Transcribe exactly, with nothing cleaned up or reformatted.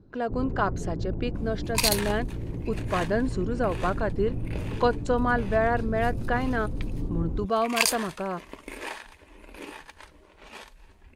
लागून कापसाचें पीक नश्ट जाल्ल्यान उत्पादन सुरू जावपाखातीर कच्चो माल वेळार मेळत काय ना म्हूण दुबाव मारता म्हाका.